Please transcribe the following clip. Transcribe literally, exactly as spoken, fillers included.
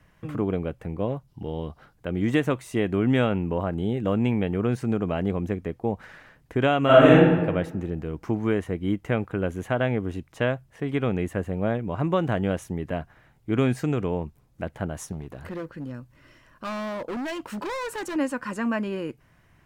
음. 프로그램 같은 거, 뭐 그다음에 유재석 씨의 놀면 뭐하니, 런닝맨 이런 순으로 많이 검색됐고 드라마는 아까 말씀드린 대로 부부의 세계, 이태원 클라스, 사랑의 불시착, 슬기로운 의사생활, 뭐 한 번 다녀왔습니다. 이런 순으로 나타났습니다. 그렇군요. 어, 온라인 국어 사전에서 가장 많이